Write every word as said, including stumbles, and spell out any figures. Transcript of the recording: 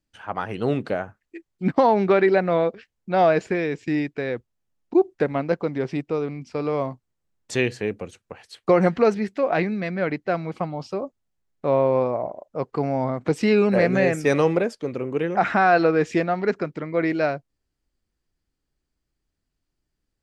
Jamás y nunca. No, un gorila no. No, ese sí te, ¡pup! Te manda con Diosito de un solo. Sí, sí, por supuesto. Por ejemplo, ¿has visto? Hay un meme ahorita muy famoso. O, o como, pues sí, un ¿De, meme de en. cien hombres contra un gorila? Ajá, lo de cien hombres contra un gorila.